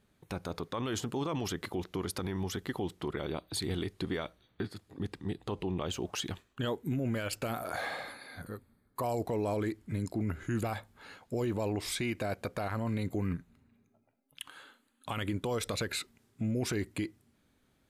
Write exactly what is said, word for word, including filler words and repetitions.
tätä, tota, no jos nyt puhutaan musiikkikulttuurista, niin musiikkikulttuuria ja siihen liittyviä mit, mit, totunnaisuuksia. Joo, mun mielestä Kaukolla oli niin kuin hyvä oivallus siitä, että tämähän on niin kuin ainakin toistaiseksi musiikki